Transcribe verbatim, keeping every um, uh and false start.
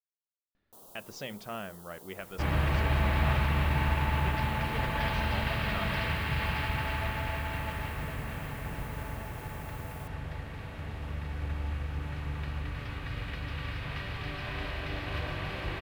At the same time, right, we have this conversation